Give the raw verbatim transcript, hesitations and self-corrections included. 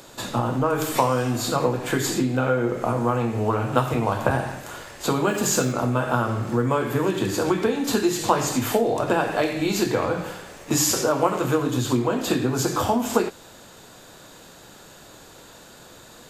Uh, no phones, no electricity, no uh, running water, nothing like that. So we went to some um, um, remote villages, and we've been to this place before. About eight years ago, this uh, one of the villages we went to, there was a conflict